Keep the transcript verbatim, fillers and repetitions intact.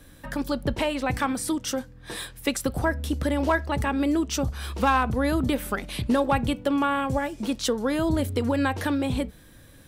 Come flip the page like Kama Sutra. Fix the quirk, keep putting work like I'm in neutral. Vibe real different. Know I get the mind right, get your real lifted when I come and hit.